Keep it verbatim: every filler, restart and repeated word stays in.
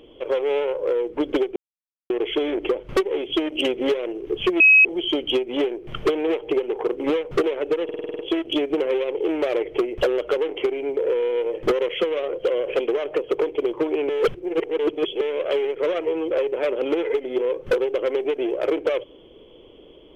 rabo guddiga doorashooyinka in ay soo jeediyaan sidii ugu soo jeediyeen in waqtiga la kordhiyo inay haddana soo jeedinayaan in maaragtay aan la qaban karin doorashada xildhibaan kasta konton iyo kow in ay rabaan in ay dhahaan ha loo celiyo oday dhaqameedyadii arrintaas